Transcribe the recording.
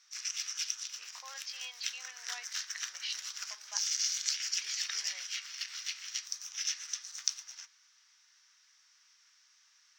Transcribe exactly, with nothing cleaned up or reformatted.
The Equality and Human Rights Commission combats discrimination.